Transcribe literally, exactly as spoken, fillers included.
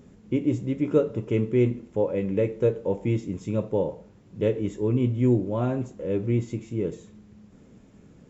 it is difficult to campaign for an elected office in Singapore that is only due once every six years